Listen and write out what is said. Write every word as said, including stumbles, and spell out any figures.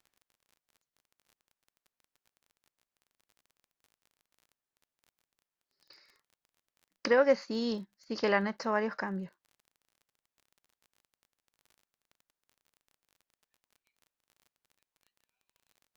Creo que sí, sí que le han hecho varios cambios.